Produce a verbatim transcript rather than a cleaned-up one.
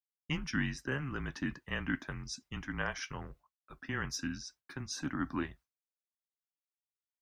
Injuries then limited Anderton's international appearances considerably.